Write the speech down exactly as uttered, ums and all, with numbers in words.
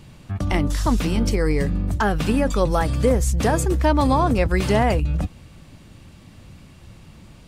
and comfy interior. A vehicle like this doesn't come along every day.